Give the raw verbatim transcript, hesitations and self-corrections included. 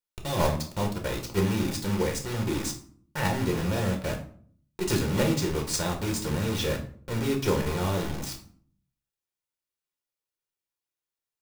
plant cultivated in the East and West Indies, and in America. It is a native of southeastern Asia and the adjoining islands.